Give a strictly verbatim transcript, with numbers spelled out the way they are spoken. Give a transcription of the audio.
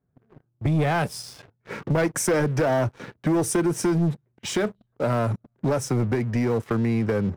B S. Mike said uh, dual citizenship, uh, less of a big deal for me than